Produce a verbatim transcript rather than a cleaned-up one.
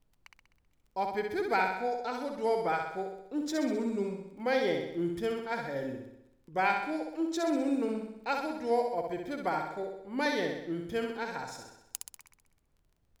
Ɔpepe baako ahodoɔ baako nkyɛmu nnum ma yɛn mpem ahanu. Baako nkyɛmu nnum ahodoɔ ɔpepe baako ma yɛn mpem ahasa.